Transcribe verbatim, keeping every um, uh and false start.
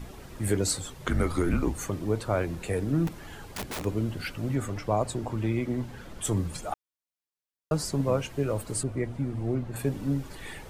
wie wir das generell von Urteilen kennen. Eine berühmte Studie von Schwarz und Kollegen zum zum Beispiel auf das subjektive Wohlbefinden.